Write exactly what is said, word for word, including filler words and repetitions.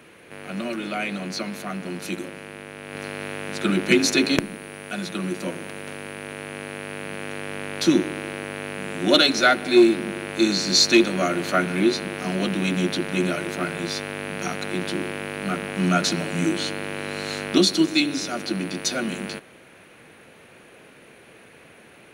and not relying on some phantom figure. It's going to be painstaking and it's going to be thorough. Two, what exactly is the state of our refineries and what do we need to bring our refineries back into ma maximum use? Those two things have to be determined